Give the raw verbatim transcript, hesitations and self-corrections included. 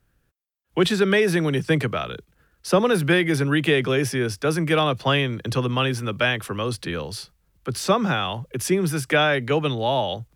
Which is amazing when you think about it. Someone as big as Enrique Iglesias doesn't get on a plane until the money's in the bank for most deals. But somehow, it seems this guy, Gobin Lal,